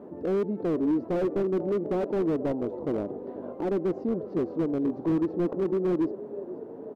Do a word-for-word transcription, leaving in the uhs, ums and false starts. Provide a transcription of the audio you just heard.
ტერიტორიის დაუკავშირებლად დაკავება მოსთხოვა. არა და სივრცეს, რომელიც გორის მოქმედი მერის